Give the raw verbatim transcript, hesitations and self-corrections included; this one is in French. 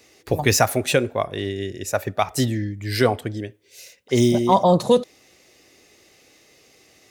pour ouais. que ça fonctionne, quoi. Et, et ça fait partie du, du jeu, entre guillemets. Et... En, entre autres,